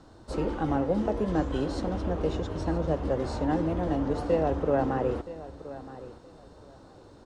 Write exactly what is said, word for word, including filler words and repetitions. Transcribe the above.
Sí, amb algun petit matís, són els mateixos que s'han usat tradicionalment en la indústria del programari.